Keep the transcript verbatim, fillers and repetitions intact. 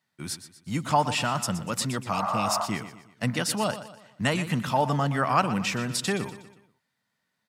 You call the shots on what's in your podcast queue. And guess what? Now you can call them on your auto insurance too.